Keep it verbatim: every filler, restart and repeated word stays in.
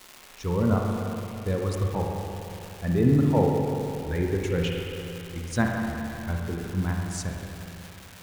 Sure enough, there was the hole, and in the hole lay the treasure, exactly as the little man said.